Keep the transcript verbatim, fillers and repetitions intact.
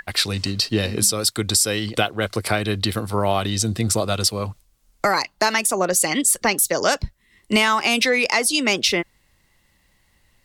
actually did. Yeah, so it's good to see that replicated, different varieties and things like that as well. All right, that makes a lot of sense. Thanks, Philip. Now, Andrew, as you mentioned,